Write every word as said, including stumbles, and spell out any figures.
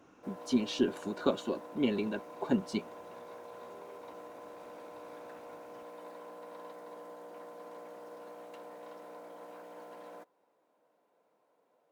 竟是福特所面临的困境。